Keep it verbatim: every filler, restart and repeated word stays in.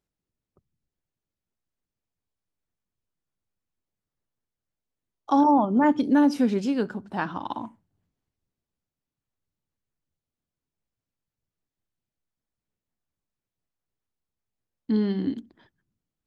哦，那那确实这个可不太好。嗯，